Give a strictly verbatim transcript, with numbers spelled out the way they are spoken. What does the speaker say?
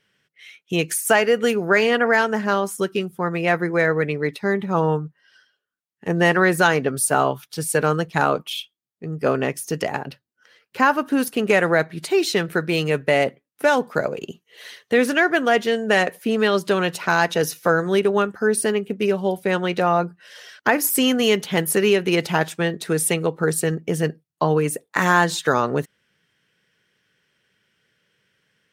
He excitedly ran around the house looking for me everywhere when he returned home, and then resigned himself to sit on the couch and go next to Dad. Cavapoos can get a reputation for being a bit Velcro-y. There's an urban legend that females don't attach as firmly to one person and can be a whole family dog. I've seen the intensity of the attachment to a single person isn't always as strong with